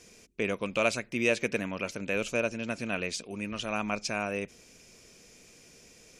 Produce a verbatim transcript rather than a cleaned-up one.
pero con todas las actividades que tenemos, las treinta y dos federaciones nacionales, unirnos a la marcha de